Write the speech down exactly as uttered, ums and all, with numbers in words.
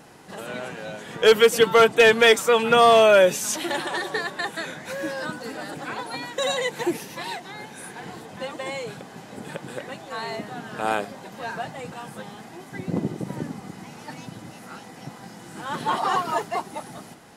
Uh, yeah, yeah. If it's your birthday, make some noise. Don't do that. Baby. Hi. Hi. Birthday con mà.